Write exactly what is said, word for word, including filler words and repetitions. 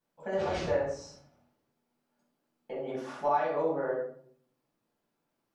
Open it like this, and you fly over